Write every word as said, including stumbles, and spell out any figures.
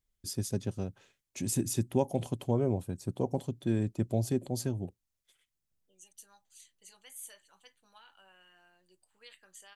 C'est, c'est-à-dire, euh, tu- c'est c'est toi contre toi-même, en fait. C'est toi contre tes, tes pensées et ton cerveau. Exactement. Parce qu'en fait, ça- en fait, pour moi, euh, de courir comme ça,